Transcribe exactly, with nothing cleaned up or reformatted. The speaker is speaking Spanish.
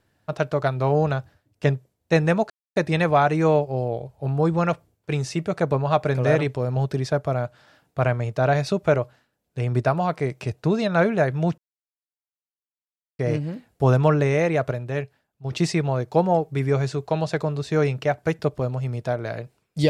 a estar tocando una que entendemos que tiene varios o, o muy buenos principios que podemos aprender claro. y podemos utilizar para, para imitar a Jesús, pero les invitamos a que, que estudien la Biblia. Hay mucho que uh-huh. podemos leer y aprender muchísimo de cómo vivió Jesús, cómo se condució y en qué aspectos podemos imitarle a él.